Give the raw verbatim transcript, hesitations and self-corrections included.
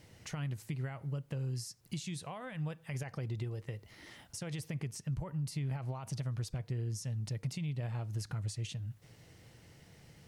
trying to figure out what those issues are and what exactly to do with it. So I just think it's important to have lots of different perspectives and to continue to have this conversation.